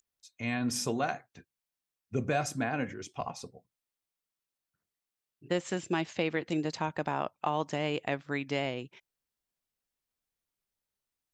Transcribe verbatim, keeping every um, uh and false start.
and select the best managers possible. This is my favorite thing to talk about all day, every day.